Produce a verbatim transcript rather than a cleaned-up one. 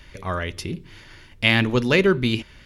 R I T, and would later be